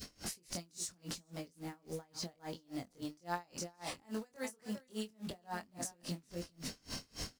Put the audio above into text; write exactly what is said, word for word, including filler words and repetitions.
fifteen to twenty kilometres an hour later in the day. And the weather is looking even better next weekend. weekend.